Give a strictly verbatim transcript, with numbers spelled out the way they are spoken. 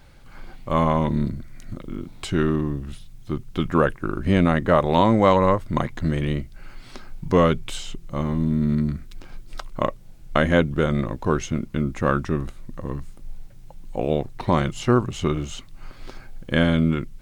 um, to the, the director. He and I got along well enough, Mike Kameny, but um, uh, I had been, of course, in, in charge of, of all client services, and